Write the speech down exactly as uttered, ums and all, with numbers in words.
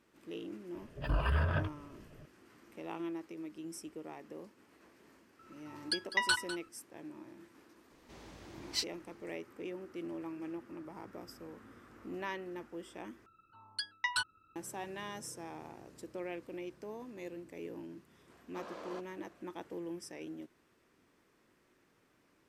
flame, no? Uh, kailangan natin maging sigurado. Ayan. Dito kasi sa next, ano, kasi ang copyright ko yung tinulang manok na bahaba. So, none na po siya. Sana sa tutorial ko na ito, mayroon kayong matutunan at makatulong sa inyo.